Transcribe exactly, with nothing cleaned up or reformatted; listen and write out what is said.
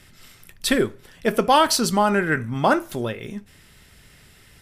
Two, if the box is monitored monthly,